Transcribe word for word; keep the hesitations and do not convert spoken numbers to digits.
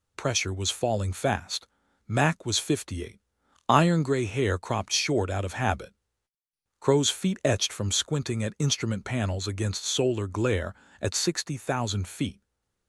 Pressure was falling fast. Mac was fifty-eight. Iron-gray hair cropped short out of habit. Crow's feet etched from squinting at instrument panels against solar glare at sixty thousand feet.